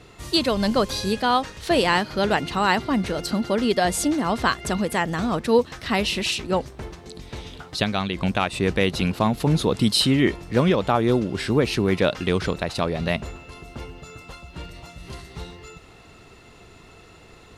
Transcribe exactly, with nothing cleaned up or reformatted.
一种能够提高肺癌和卵巢癌患者存活率的新疗法将会在南澳洲开始使用。香港理工大学被警方封锁第七日，仍有大约五十位示威者留守在校园内。